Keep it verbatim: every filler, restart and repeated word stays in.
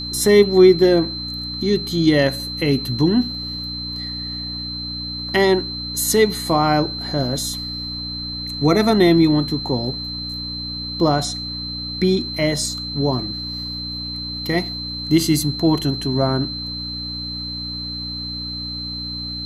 save with uh, U T F eight boom and save file as whatever name you want to call plus P S one. Okay, this is important to run